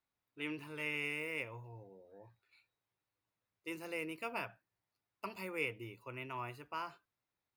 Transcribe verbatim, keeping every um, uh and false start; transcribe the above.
ริมทะเล โอ้โฮ ริมทะเลนี่ก็แบบต้องไพรเวตสิ คนน้อย ๆ ใช่เปล่า?